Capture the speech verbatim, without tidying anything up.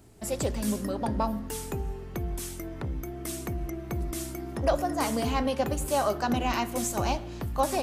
nó sẽ trở thành một mớ bong bong. Độ phân giải mười hai megapixel ở camera iPhone sáu S có thể